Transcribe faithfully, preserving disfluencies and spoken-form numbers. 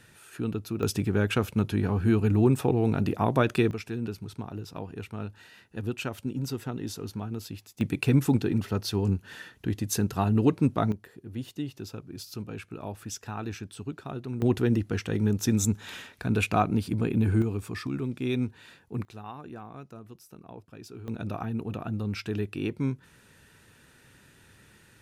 führen dazu, dass die Gewerkschaften natürlich auch höhere Lohnforderungen an die Arbeitgeber stellen. Das muss man alles auch erstmal erwirtschaften. Insofern ist aus meiner Sicht die Bekämpfung der Inflation durch die Zentralnotenbank wichtig. Deshalb ist zum Beispiel auch fiskalische Zurückhaltung notwendig. Bei steigenden Zinsen kann der Staat nicht immer in eine höhere Verschuldung gehen. Und klar, ja, da wird es dann auch Preiserhöhungen an der einen oder anderen Stelle geben.